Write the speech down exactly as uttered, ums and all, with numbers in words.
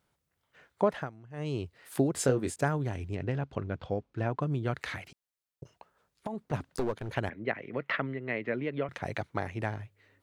ก็ทำให้ฟู้ดเซอร์วิสเจ้าใหญ่เนี่ยได้รับผลกระทบแล้วก็มียอดขายที่ต้องปรับตัวกันขนาดใหญ่ว่าทำยังไงจะเรียกยอดขายกลับมาให้ได้